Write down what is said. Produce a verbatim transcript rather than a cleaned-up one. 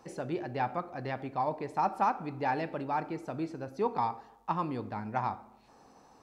सभी अध्यापक अध्यापिकाओं के साथ साथ विद्यालय परिवार के सभी सदस्यों का अहम योगदान रहा।